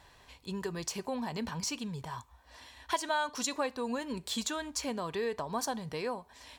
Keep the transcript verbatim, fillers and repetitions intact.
임금을 제공하는 방식입니다. 하지만 구직활동은 기존 채널을 넘어서는데요.